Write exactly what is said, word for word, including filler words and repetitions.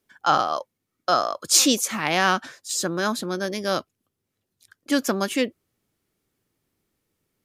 呃呃器材啊，什么什么的那个，就怎么去